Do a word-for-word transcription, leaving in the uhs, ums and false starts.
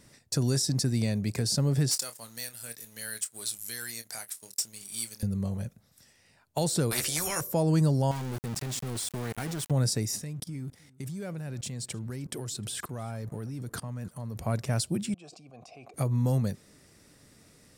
to listen to the end because some of his stuff on manhood and marriage was very impactful to me, even in the moment. Also, if you are following along with Intentional Story, I just want to say thank you. If you haven't had a chance to rate or subscribe or leave a comment on the podcast, would you just even take a moment